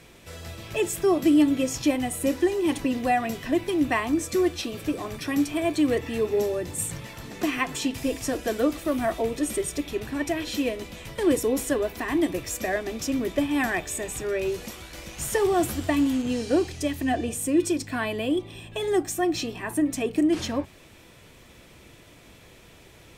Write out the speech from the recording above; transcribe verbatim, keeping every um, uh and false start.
It's thought the youngest Jenner sibling had been wearing clipping bangs to achieve the on-trend hairdo at the awards. Perhaps she'd picked up the look from her older sister Kim Kardashian, who is also a fan of experimenting with the hair accessory. So whilst the banging new look definitely suited Kylie, it looks like she hasn't taken the chop